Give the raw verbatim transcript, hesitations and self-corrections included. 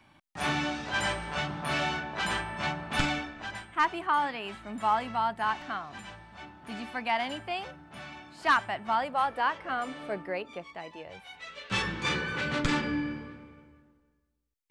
Happy holidays from volleyball dot com. Did you forget anything? Shop at volleyball dot com for great gift ideas.